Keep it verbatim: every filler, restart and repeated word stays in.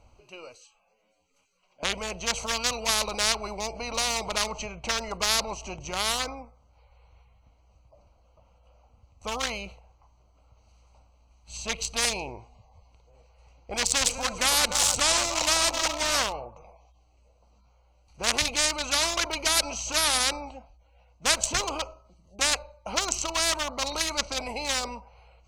to us. Amen. Just for a little while tonight, we won't be long, but I want you to turn your Bibles to John three sixteen. And it says, "For God so loved the world that he gave his only begotten Son, that, so, that whosoever believeth in him